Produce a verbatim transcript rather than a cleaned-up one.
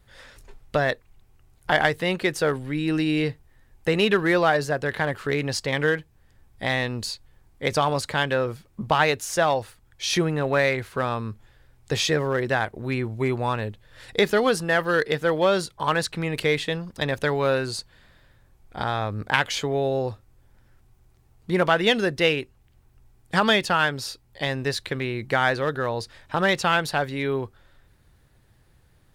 But I, I think it's a really, they need to realize that they're kind of creating a standard, and it's almost kind of by itself shooing away from the chivalry that we, we wanted. If there was never, if there was honest communication, and if there was um, actual, you know, by the end of the date, how many times, and this can be guys or girls, how many times have you